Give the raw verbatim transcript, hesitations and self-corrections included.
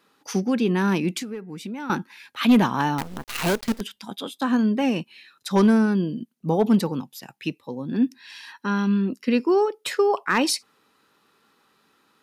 구글이나 유튜브에 보시면 많이 나와요. 다이어트에도 좋다 어쩌다 하는데 저는 먹어본 적은 없어요. 비폴로는. 음, 그리고 two ice